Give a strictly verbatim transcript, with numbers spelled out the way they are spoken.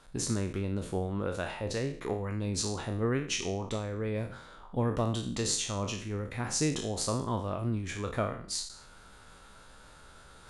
This may be in the form of a headache, or a nasal hemorrhage, or diarrhea, or abundant discharge of uric acid, or some other unusual occurrence.